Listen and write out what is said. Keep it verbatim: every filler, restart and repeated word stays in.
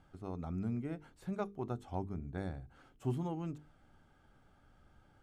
그래서 남는 게 생각보다 적은데 조선업은